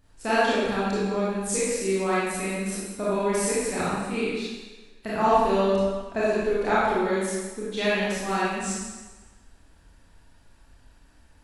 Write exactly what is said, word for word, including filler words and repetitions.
Satcho counted more than sixty wineskins of over six gallons each, and all filled, as it proved afterwards, with generous wines.